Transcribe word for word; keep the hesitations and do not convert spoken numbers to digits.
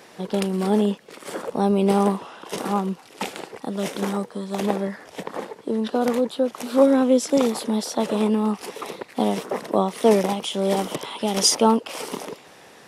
like any money, let me know. Um, I'd like to know because I never even caught a woodchuck before. Obviously, it's my second animal that I, well, third actually. I've I got a skunk.